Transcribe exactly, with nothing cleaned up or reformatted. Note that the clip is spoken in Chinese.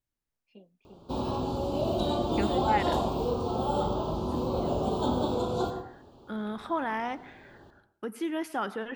挺挺挺失败的。嗯，后来我记着小学的